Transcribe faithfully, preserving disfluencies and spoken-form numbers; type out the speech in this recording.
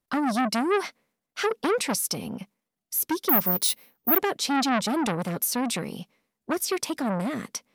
Oh, you do? How interesting. Speaking of which, what about changing gender without surgery? What's your take on that?